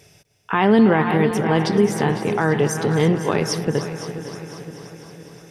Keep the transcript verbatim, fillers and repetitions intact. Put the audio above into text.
Island Records allegedly sent the artist an invoice for the